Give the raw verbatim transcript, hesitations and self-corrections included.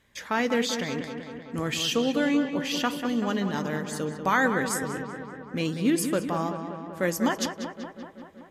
try their strength, nor shouldering or shuffling one another so barbarously, may use football for as much